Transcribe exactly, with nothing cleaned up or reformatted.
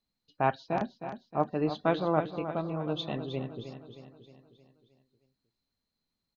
ajustar-se al que disposa l'article mil dos-cents vint-i-set.